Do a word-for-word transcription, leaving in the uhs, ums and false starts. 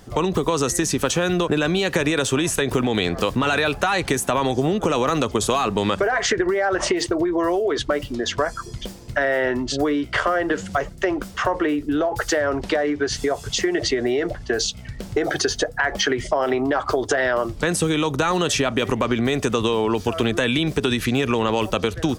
qualunque cosa stessi facendo nella mia carriera solista in quel momento, ma la realtà è che stavamo comunque lavorando a questo album. But actually the reality is that we were always making this record. And we kind of, I think probably lockdown gave us the opportunity and the impetus impetus to actually finally knuckle down. Penso che il lockdown ci abbia probabilmente dato l'opportunità e l'impeto di finirlo una volta per tutte.